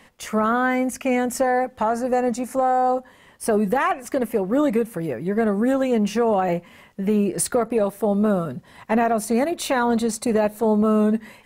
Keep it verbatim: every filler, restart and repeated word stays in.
trines Cancer, positive energy flow. So that is going to feel really good for you. You're going to really enjoy the Scorpio full moon. And I don't see any challenges to that full moon.